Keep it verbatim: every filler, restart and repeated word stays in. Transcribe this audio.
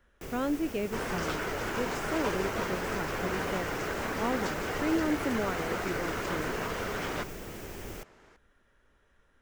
Phronsie gave a sigh, which settled into Dick's heart, but he said, "All right, bring on some water if you want to."